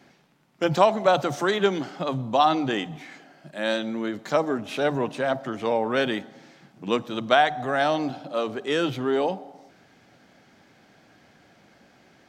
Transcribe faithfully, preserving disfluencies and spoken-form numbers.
Been talking about the freedom of bondage, and we've covered several chapters already. We looked at the background of Israel.